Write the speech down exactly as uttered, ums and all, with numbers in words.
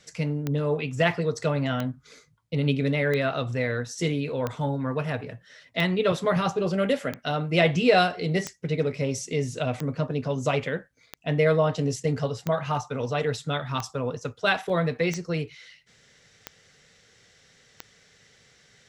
can know exactly what's going on in any given area of their city or home or what have you. And, you know, smart hospitals are no different. Um, the idea in this particular case is uh, from a company called Zyter, and they're launching this thing called the Smart Hospital, Zyter Smart Hospital. It's a platform that basically